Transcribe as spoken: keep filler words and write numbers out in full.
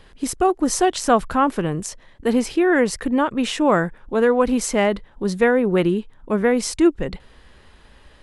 He spoke with such self-confidence that his hearers could not be sure whether what he said was very witty or very stupid.